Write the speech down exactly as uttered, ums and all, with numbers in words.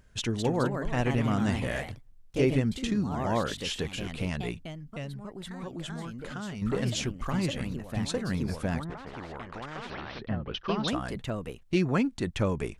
Mister Lord, Lord patted him on the head, gave him two large sticks of candy, and, and what was more, what was more kind and surprising, considering the fact that he wore glasses and was cross-eyed. He winked at Toby. He winked at Toby.